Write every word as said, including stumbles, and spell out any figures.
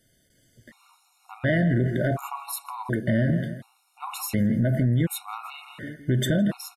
The man looked up and, noticing nothing newsworthy, returned his